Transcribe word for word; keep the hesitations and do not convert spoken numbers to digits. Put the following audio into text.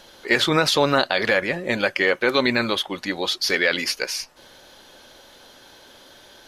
Es una zona agraria en la que predominan los cultivos cerealistas.